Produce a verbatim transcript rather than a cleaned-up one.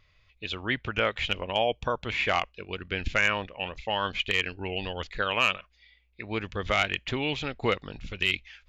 is a reproduction of an all-purpose shop that would have been found on a farmstead in rural North Carolina. It would have provided tools and equipment for the